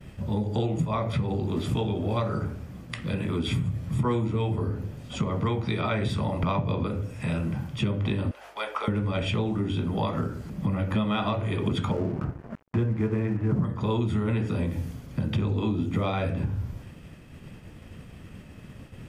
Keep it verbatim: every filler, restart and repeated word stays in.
old foxhole was full of water, and it was froze over. So I broke the ice on top of it and jumped in. Went clear to my shoulders in water. When I come out, it was cold. Didn't get any different clothes or anything until those dried.